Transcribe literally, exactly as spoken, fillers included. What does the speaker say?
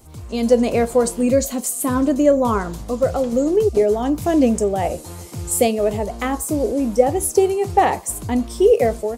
And in the Air Force, leaders have sounded the alarm over a looming year-long funding delay, saying it would have absolutely devastating effects on key Air Force